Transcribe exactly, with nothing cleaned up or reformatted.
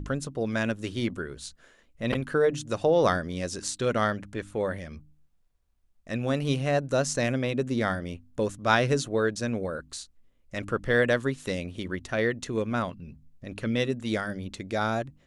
principal men of the Hebrews, and encouraged the whole army as it stood armed before him. And when he had thus animated the army, both by his words and works, and prepared everything, he retired to a mountain, and committed the army to God